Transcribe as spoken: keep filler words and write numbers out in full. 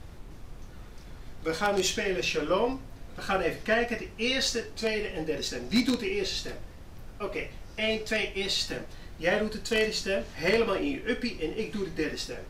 We gaan nu spelen Shalom. We gaan even kijken. De eerste, tweede en derde stem. Wie doet de eerste stem? Oké. Okay. één, twee, eerste stem. Jij doet de tweede stem. Helemaal in je uppie. En ik doe de derde stem.